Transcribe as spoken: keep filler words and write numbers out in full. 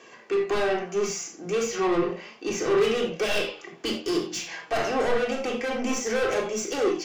people, this this role is already that big age, but you already taken this role at this age.